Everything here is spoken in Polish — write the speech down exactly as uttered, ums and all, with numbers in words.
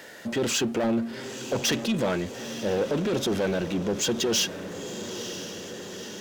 Pierwszy plan oczekiwań odbiorców energii, bo przecież